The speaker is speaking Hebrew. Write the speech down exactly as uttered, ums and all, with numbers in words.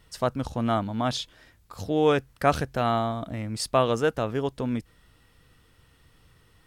שפת מכונה, ממש קחו את, קח את המספר הזה, תעביר אותו